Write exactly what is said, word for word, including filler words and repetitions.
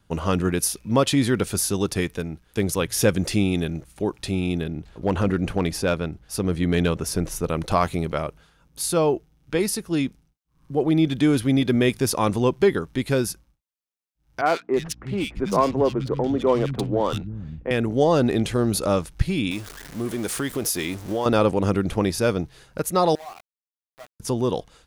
one hundred. It's much easier to facilitate than things like seventeen and fourteen and one hundred twenty-seven. Some of you may know the synths that I'm talking about. So basically, what we need to do is we need to make this envelope bigger, because at its peak, this envelope is only going up to one. And one, in terms of P, moving the frequency, one out of one hundred twenty-seven, that's not a lot. It's a little.